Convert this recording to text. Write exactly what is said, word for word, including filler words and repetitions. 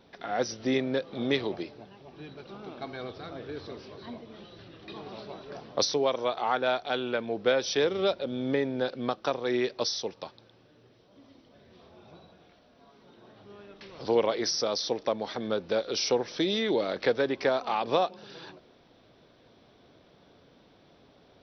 عز الدين مهوبي. الصور على المباشر من مقر السلطة. حضور رئيس السلطة محمد الشرفي وكذلك أعضاء